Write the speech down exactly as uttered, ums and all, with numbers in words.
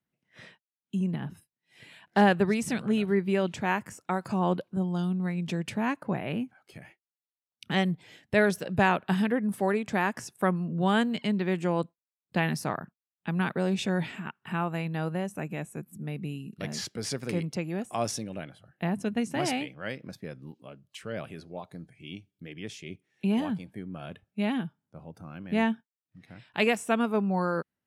Enough. Uh, the recently revealed tracks are called the Lone Ranger Trackway. Okay. And there's about one hundred forty tracks from one individual dinosaur. I'm not really sure how, how they know this. I guess it's maybe like uh, specifically contiguous. A single dinosaur. That's what they say. Must be, right? It must be a, a trail. He's walking, he, maybe a she, yeah. walking through mud. Yeah. The whole time. And, yeah. Okay. I guess some of them were